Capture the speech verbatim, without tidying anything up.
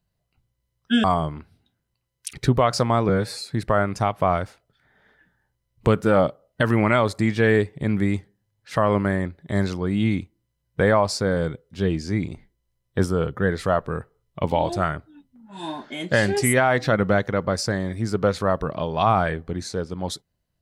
Mm. Um, Tupac's on my list. He's probably in the top five. But uh, everyone else, D J Envy, Charlemagne, Angela Yee, they all said Jay-Z is the greatest rapper of all time. Oh, and T I tried to back it up by saying he's the best rapper alive, but he says the most